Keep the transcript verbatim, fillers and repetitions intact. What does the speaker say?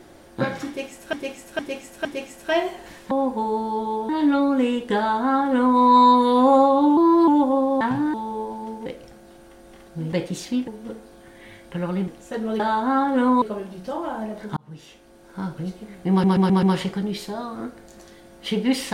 Un petit extrait, extrait, extrait, extrait. Oh oh, allons les galons. Petit suivre. Alors les... Ça demande galons. Quand même du temps à la... Ah oui, ah oui. Mais moi, moi, moi, moi j'ai connu ça. Hein. J'ai vu ça.